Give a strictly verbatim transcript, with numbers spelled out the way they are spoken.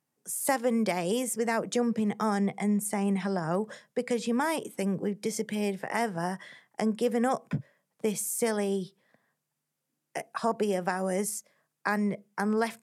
seven days without jumping on and saying hello, because you might think we've disappeared forever and given up this silly hobby of ours and, and left